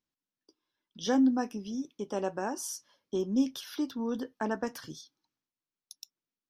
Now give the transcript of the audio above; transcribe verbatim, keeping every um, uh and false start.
John McVie est à la basse et Mick Fleetwood à la batterie.